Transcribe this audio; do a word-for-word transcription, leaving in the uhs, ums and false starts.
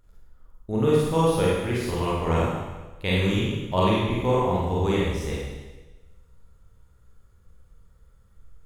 ঊনৈছশ ছয়ত্ৰিশ চনৰ পৰা কেনুয়িং অলিম্পিকৰ অংশ হৈ আহিছে।